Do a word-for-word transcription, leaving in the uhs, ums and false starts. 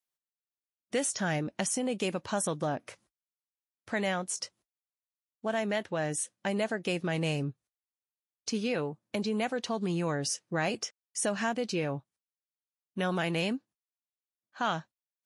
This time, Asuna gave a puzzled look. Pronounced. What I meant was, I never gave my name to you, and you never told me yours, right? So how did you know my name? Huh.